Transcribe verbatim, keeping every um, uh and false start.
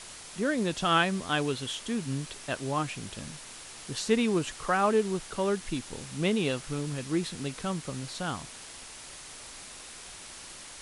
During the time I was a student at Washington, the city was crowded with colored people, many of whom had recently come from the South.